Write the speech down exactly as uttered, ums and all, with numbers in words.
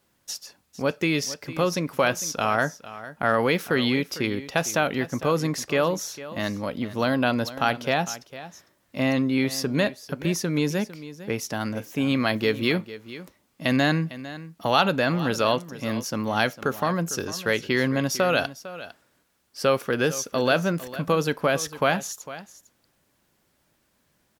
What these what composing these quests are, are are a way for you to you test out your composing skills, skills and what you've and learned on this podcast, on this podcast. And you and submit, you submit a piece of music, piece of music based on the based theme, on the I, give theme I give you, and then, and then a lot of them result, of them result in some live some performances, performances right here in, right Minnesota. Here in Minnesota. So for this so for eleventh Composer Quest quest, quest